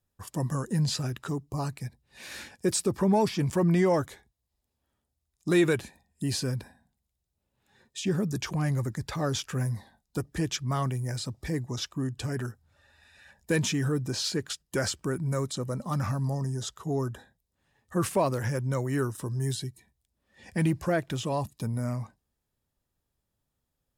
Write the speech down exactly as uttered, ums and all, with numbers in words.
from her inside coat pocket. "It's the promotion from New York." "Leave it," he said. She heard the twang of a guitar string, the pitch mounting as a peg was screwed tighter. Then she heard the six desperate notes of an unharmonious chord. Her father had no ear for music, and he practiced often now.